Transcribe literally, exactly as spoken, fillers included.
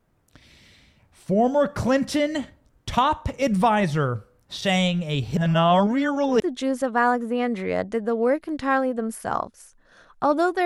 Former Clinton top advisor saying a the Jews of Alexandria did the work entirely themselves, although there